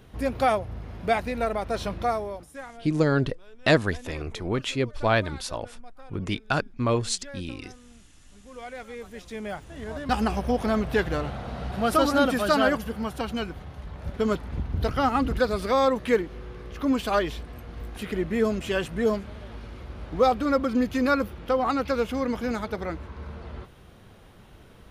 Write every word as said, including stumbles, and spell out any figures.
He learned everything to which he applied himself with the utmost ease.